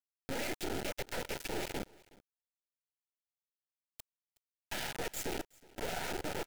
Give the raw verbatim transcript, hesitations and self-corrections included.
Let's see.